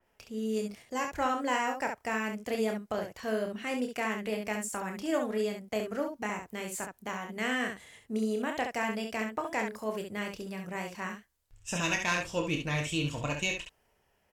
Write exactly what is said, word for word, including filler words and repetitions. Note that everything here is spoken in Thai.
ทีนและพร้อมแล้วกับการเตรียมเปิดเทอมให้มีการเรียนการสอนที่โรงเรียนเต็มรูปแบบในสัปดาห์หน้ามีมาตรการในการป้องกันโควิด สิบเก้า อย่างไรคะสถานการณ์โควิด สิบเก้า ของประเทศ